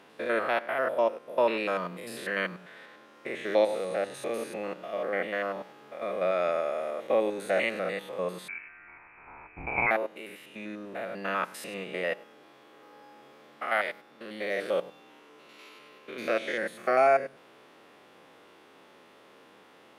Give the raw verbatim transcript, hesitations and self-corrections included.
Our only um, Instagram pictures also has photos on uh, right now of uh, photos that anybody posts. If you have not seen it yet, alright, yeah, so please up here and subscribe.